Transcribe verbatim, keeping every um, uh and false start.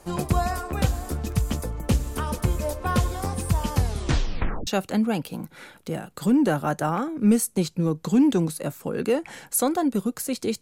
And Ranking. Der Gründerradar misst nicht nur Gründungserfolge, sondern berücksichtigt